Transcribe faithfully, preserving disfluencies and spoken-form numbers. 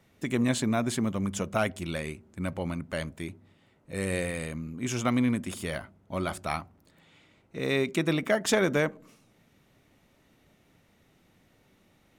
Και μια συνάντηση με το Μητσοτάκη, λέει, την επόμενη Πέμπτη. Ε, ίσως να μην είναι τυχαία όλα αυτά. Ε, και τελικά, ξέρετε,